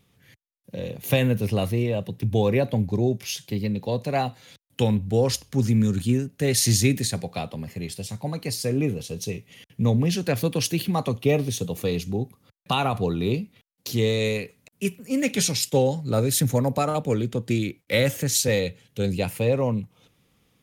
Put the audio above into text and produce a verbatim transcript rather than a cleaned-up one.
Ε, φαίνεται δηλαδή από την πορεία των groups και γενικότερα τον post που δημιουργείται συζήτηση από κάτω με χρήστες, ακόμα και στις σελίδες, έτσι. Νομίζω ότι αυτό το στοίχημα το κέρδισε το Facebook πάρα πολύ και είναι και σωστό, δηλαδή συμφωνώ πάρα πολύ το ότι έθεσε το ενδιαφέρον